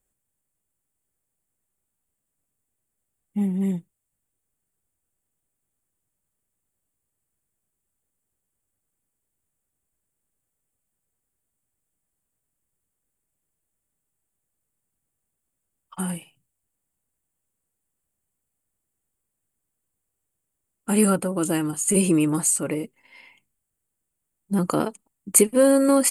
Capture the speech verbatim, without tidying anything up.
うんうん。はい。ありがとうございます。ぜひ見ます、それ。なんか、自分の